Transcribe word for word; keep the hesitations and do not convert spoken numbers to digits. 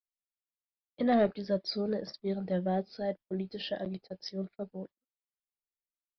Innerhalb dieser Zone ist während der Wahlzeit politische Agitation verboten.